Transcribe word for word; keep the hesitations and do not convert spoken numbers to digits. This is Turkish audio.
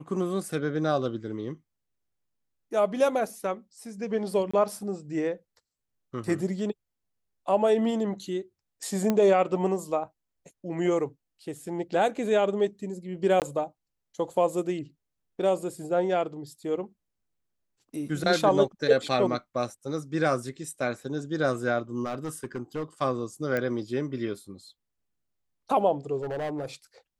Korkunuzun sebebini alabilir miyim? Ya bilemezsem siz de beni zorlarsınız diye Hı hı. tedirginim. Ama eminim ki sizin de yardımınızla, umuyorum kesinlikle herkese yardım ettiğiniz gibi biraz da, çok fazla değil, biraz da sizden yardım istiyorum. Ee, Güzel bir İnşallah noktaya bir şey olur. parmak bastınız. Birazcık isterseniz biraz yardımlarda sıkıntı yok. Fazlasını veremeyeceğimi biliyorsunuz. Tamamdır, o zaman anlaştık.